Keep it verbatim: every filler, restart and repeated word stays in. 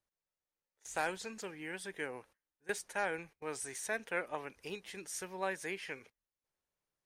Thousands of years ago, this town was the center of an ancient civilization.